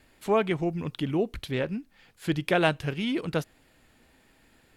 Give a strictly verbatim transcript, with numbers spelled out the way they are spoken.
vorgehoben und gelobt werden für die Galanterie und das